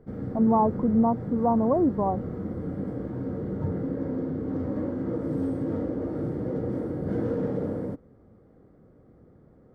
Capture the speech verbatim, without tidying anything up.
And why could Max run away, boy?